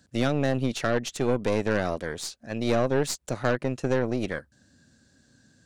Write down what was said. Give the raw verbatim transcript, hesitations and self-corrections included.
The young men he charged to obey their elders, and the elders to hearken to their leader.